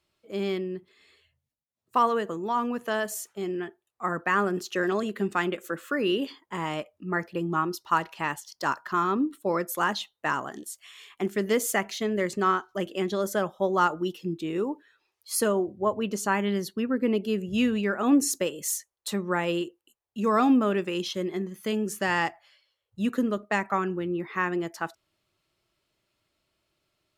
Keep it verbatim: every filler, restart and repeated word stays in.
in following along with us in our balance journal. You can find it for free at marketingmomspodcast.com forward slash balance. And for this section, there's not, like Angela said, a whole lot we can do. So what we decided is we were going to give you your own space to write your own motivation and the things that you can look back on when you're having a tough time.